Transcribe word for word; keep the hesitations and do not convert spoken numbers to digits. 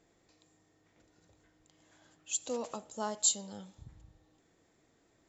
что оплачено